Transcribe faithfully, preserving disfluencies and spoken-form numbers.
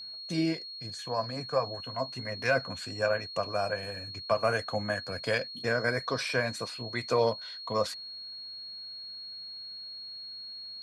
Infatti il suo amico ha avuto un'ottima idea a consigliare di parlare, di parlare con me perché di avere coscienza subito cosa